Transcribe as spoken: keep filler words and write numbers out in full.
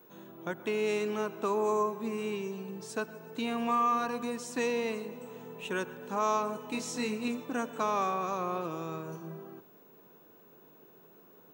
हटे न तो भी सत्य मार्ग से श्रद्धा किसी प्रकार।